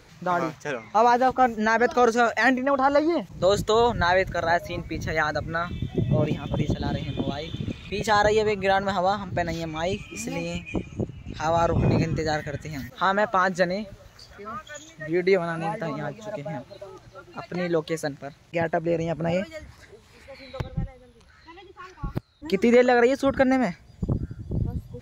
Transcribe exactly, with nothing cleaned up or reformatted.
दाढ़ी। अब आज आपका नावेद का एंटी ने उठा लिये दोस्तों, नावेद कर रहा है सीन पीछे याद अपना, और यहाँ पर ही चला रहे हैं मोबाइल। पीछे आ रही है बैकग्राउंड में हवा, हम पे नहीं है माइक, इसलिए हवा रुकने का इंतजार करते हैं। हाँ मैं पाँच जने वीडियो बनाने के यहाँ आ चुके हैं अपनी लोकेशन पर। गेटअप ले रही हैं अपना। ये कितनी देर लग रही है शूट करने में?